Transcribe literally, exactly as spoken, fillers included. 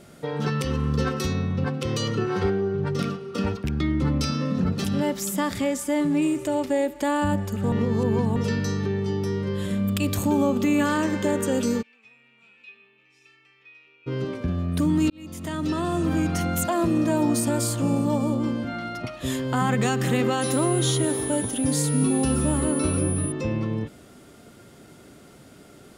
სახეზე მიტოვებ დათრო ვკითხულობდი არ დაწერილ თუ მილით და მალვით წამდა უსასრულოდ არ გაქრება დრო შეხვედრის მოვა